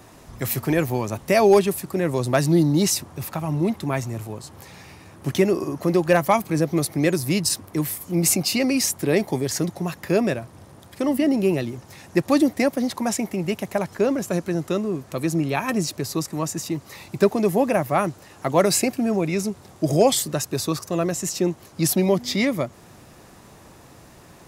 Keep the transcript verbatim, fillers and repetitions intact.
Eu fico nervoso, até hoje eu fico nervoso, mas no início eu ficava muito mais nervoso. Porque no, quando eu gravava, por exemplo, meus primeiros vídeos, eu me sentia meio estranho conversando com uma câmera, porque eu não via ninguém ali. Depois de um tempo a gente começa a entender que aquela câmera está representando talvez milhares de pessoas que vão assistir. Então quando eu vou gravar, agora eu sempre memorizo o rosto das pessoas que estão lá me assistindo. Isso me motiva